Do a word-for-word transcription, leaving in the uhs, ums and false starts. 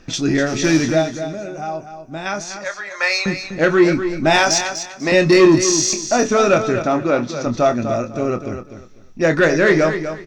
Actually, here I'll show you the graphics in a minute. How mask, every main, every mask mandated. I throw it up there, Tom. Go ahead. Since I'm talking about it, throw it up there. Yeah, great. There you go.